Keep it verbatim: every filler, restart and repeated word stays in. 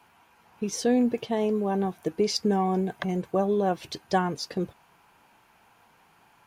He soon became one of the best known and well loved dance composers.